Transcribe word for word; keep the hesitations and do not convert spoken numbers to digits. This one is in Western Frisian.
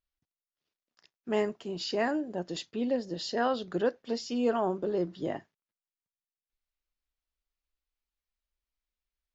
Men kin sjen dat de spilers dersels grut plesier oan belibje.